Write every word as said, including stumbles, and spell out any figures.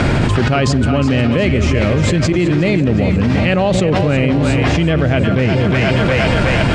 for Tyson's one-man Vegas show, since he didn't name the woman, and also claims she never had the baby.